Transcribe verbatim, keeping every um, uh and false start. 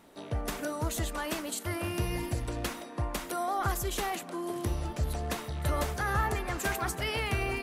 Рушишь мои мечты, то освещаешь путь, то каменем жжешь мосты.